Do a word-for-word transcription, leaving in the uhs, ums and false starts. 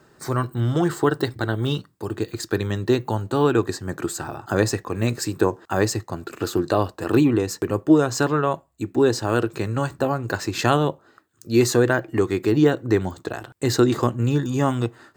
fueron muy fuertes para mí porque experimenté con todo lo que se me cruzaba. A veces con éxito, a veces con resultados terribles, pero pude hacerlo y pude saber que no estaba encasillado y eso era lo que quería demostrar. Eso dijo Neil Young